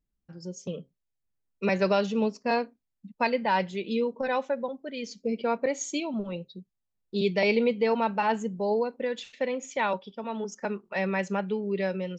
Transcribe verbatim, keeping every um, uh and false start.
assim. Mas eu gosto de música de qualidade. E o coral foi bom por isso, porque eu aprecio muito. E daí ele me deu uma base boa para eu diferenciar o que que é uma música é, mais madura, menos